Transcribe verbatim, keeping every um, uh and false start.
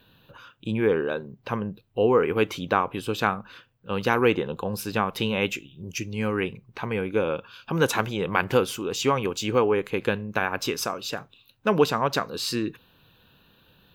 音乐人他们偶尔也会提到，比如说像呃一家瑞典的公司叫 Teenage Engineering， 他们有一个他们的产品也蛮特殊的，希望有机会我也可以跟大家介绍一下。那我想要讲的是